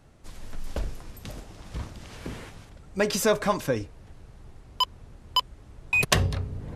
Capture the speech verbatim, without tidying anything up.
Make yourself comfy.